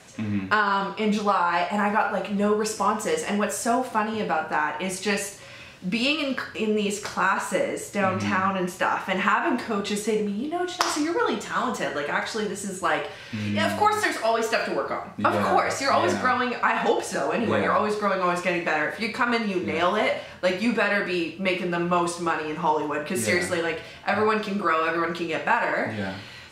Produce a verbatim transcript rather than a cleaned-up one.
mm-hmm. um, in July, and I got like no responses. And what's so funny about that is just being in in these classes downtown mm-hmm. and stuff, and having coaches say to me, you know, Janessa, you're really talented. Like, actually, this is like, mm-hmm. yeah, of course, there's always stuff to work on. Yeah. Of course, you're always yeah. growing. I hope so. Anyway, yeah. you're always growing, always getting better. If you come in, you yeah. nail it. Like, you better be making the most money in Hollywood, because yeah. seriously, like, everyone can grow, everyone can get better. Yeah.